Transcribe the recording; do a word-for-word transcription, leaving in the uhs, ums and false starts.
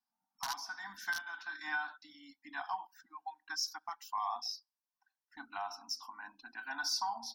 Außerdem förderte er die Wiederaufführung des Repertoires für Blasinstrumente der Renaissance